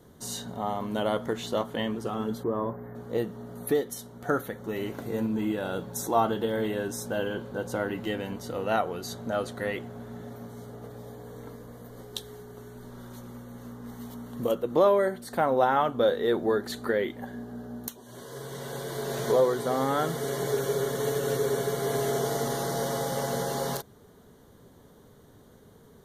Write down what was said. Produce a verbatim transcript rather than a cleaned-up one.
um, that I purchased off Amazon as well. It fits perfectly in the uh, slotted areas that are, that's already given, so that was that was great. But the blower, it's kind of loud, but it works great. Blower's on.